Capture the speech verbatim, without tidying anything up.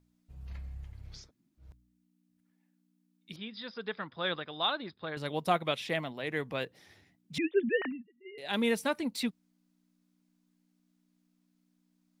He's just a different player. Like a lot of these players, like we'll talk about Shaman later, but I mean, it's nothing too